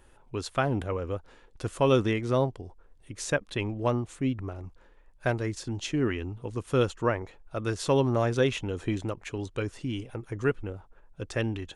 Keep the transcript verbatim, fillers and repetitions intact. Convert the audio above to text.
was found, however, to follow the example, excepting one freedman and a centurion of the first rank, at the solemnization of whose nuptials both he and Agrippina attended.